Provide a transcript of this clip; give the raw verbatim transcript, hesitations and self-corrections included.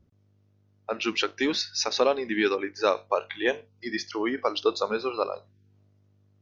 Els objectius se solen individualitzar per client i distribuir pels dotze mesos de l'any.